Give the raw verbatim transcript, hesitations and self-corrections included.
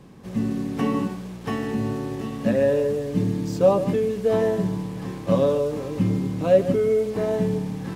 And softer than a piper man